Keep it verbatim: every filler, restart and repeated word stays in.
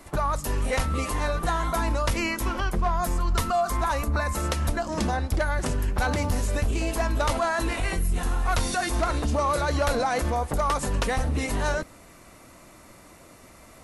Cause can't be held down by no evil force. Who the most I bless, the woman curse. Knowledge is the key, then the world is under control of your life, of course. Can't be held